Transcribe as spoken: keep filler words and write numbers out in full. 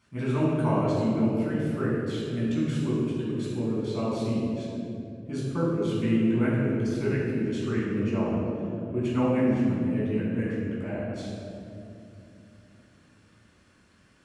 At his own cost, he built three frigates and two sloops to explore the South Seas, his purpose being to enter the Pacific through the Strait of Magellan, which no Englishman had yet ventured to pass.